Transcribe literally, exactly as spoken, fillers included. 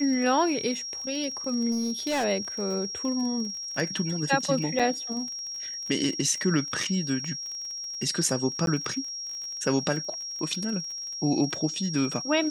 une langue et je pourrais communiquer avec euh, tout le monde, Avec tout le monde, toute la effectivement. population. Mais e- est-ce que le prix de, du... Est-ce que ça vaut pas le prix? Ça vaut pas le coup, au final? Au, au profit de... Enfin, Ouais,